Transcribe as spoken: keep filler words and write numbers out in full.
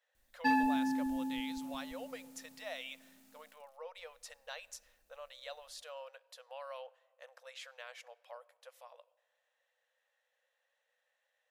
Over the last couple of days, Wyoming today, going to a rodeo tonight, then on to Yellowstone tomorrow, and Glacier National Park to follow.